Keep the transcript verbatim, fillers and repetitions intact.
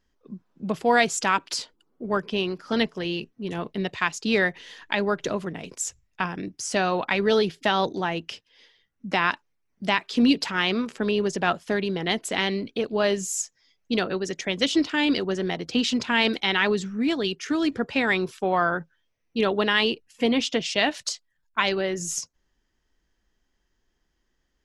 before I stopped working clinically, you know, in the past year, I worked overnights. Um, so I really felt like that, that commute time for me was about thirty minutes, and it was, you know, it was a transition time, it was a meditation time. And I was really, truly preparing for, you know, when I finished a shift, I was